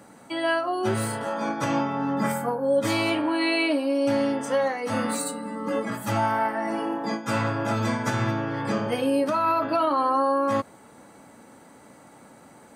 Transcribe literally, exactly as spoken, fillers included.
Pillows, folded wings I used to fly, they've all gone.